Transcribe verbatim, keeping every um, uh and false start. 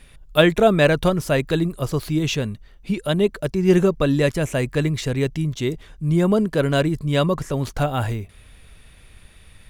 Ultra marathon cycling association ही अनेक अतिदीर्घ पल्ल्याच्या cycling शर्यतींचे नियमन करणारी नियामक संस्था आहे.